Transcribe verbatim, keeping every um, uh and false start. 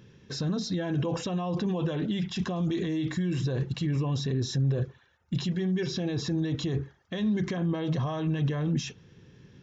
Yani doksan altı model ilk çıkan bir E iki yüzde iki yüz on serisinde iki bin bir senesindeki en mükemmel haline gelmiş